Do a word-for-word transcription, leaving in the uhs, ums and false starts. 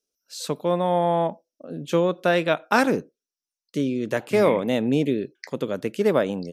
そこの状態があるっていうだけをね、うん、見ることができればいいんで